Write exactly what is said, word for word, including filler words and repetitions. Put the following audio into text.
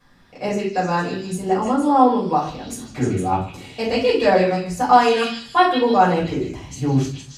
esittämään ihmisille oman laulun lahjansa. Kyllä. Etenkin Girl Gameissa aina, vaikka kukaan ei pyytäisi. Just.